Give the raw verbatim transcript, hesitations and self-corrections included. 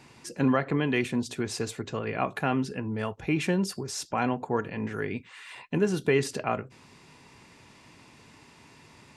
and recommendations to assist fertility outcomes in male patients with spinal cord injury. And this is based out of